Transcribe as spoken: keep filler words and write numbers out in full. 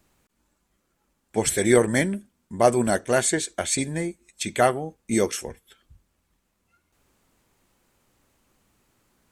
Posteriorment va donar classes a Sydney, Chicago i Oxford.